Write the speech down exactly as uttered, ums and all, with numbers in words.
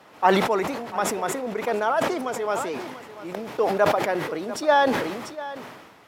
ahli politik masing-masing memberikan naratif masing-masing untuk mendapatkan perincian, perincian